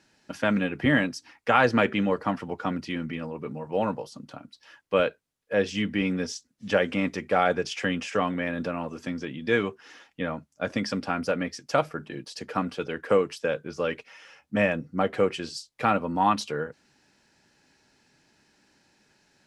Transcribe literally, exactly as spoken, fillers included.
effeminate appearance, guys might be more comfortable coming to you and being a little bit more vulnerable sometimes. But as you being this gigantic guy that's trained strongman and done all the things that you do, you know, I think sometimes that makes it tough for dudes to come to their coach that is like, man, my coach is kind of a monster.